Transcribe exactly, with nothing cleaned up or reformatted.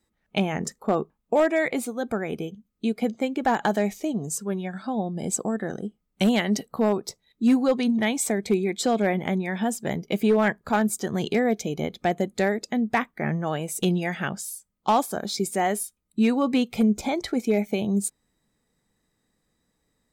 And, quote, order is liberating. You can think about other things when your home is orderly. And, quote, you will be nicer to your children and your husband if you aren't constantly irritated by the dirt and background noise in your house. Also, she says, you will be content with your things